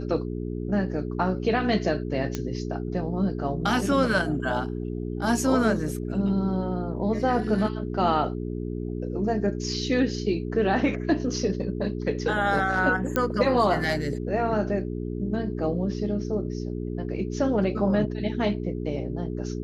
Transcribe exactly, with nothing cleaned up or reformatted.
となんか諦めちゃったやつでした。でもなんか面白い。あ、そうなんだ。あ、そうなんですか。うん、オザークなんかなんか終始暗い感じでなんかちょっとあそうかもしれないです。でもでなんか面白そうですよね。なんかいつもレコメントに入ってて、なんか